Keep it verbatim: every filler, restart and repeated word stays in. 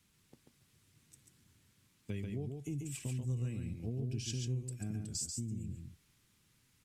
They walked in from the rain, all dishevelled and steaming.